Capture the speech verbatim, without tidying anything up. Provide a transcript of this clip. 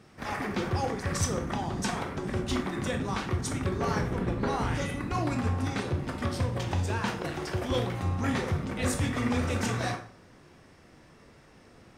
Always serve on time, keeping the deadline, speaking live from the mind. Cause we're knowing the deal, controlling the dialect, flowing for real, and speaking with intellect.